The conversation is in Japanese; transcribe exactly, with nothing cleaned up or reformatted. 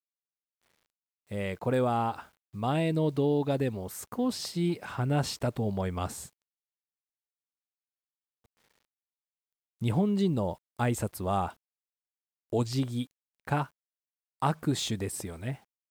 えー、これは前の動画でも少し話したと思います。日本人の挨拶はお辞儀か握手ですよね。